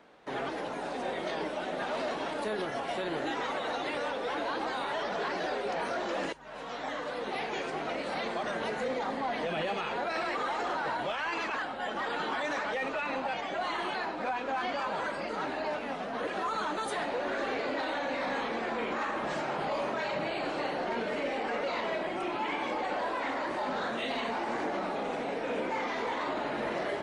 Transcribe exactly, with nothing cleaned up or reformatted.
சரி மேடம் சரி மேடம் ஏமா ஏமா வாங்கம்மா எங்க வாங்க வாங்க வாங்க